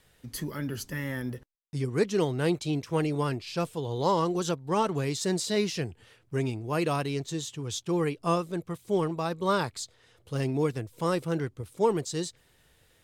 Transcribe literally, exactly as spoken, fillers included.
to understand. The original nineteen twenty-one Shuffle Along was a Broadway sensation, bringing white audiences to a story of and performed by blacks, playing more than five hundred performances.